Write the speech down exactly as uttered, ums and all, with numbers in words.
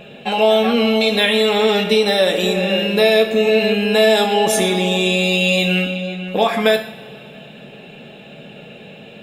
أمرا من عندنا إنا كنا مرسلين. رحمة